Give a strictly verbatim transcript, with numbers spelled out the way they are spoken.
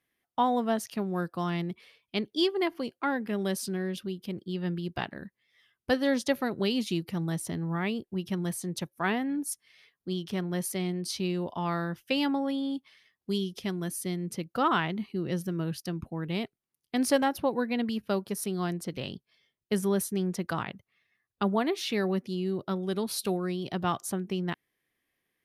all of us can work on. And even if we are good listeners, we can even be better. But there's different ways you can listen, right? We can listen to friends, we can listen to our family, we can listen to God, who is the most important. And so that's what we're going to be focusing on today is listening to God. I want to share with you a little story about something that